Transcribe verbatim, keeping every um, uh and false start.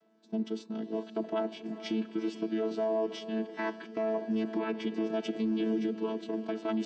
Współczesnego, kto płaci? Ci, którzy studiują zaocznie. A kto nie płaci, to znaczy inni ludzie płacą. Tak zwani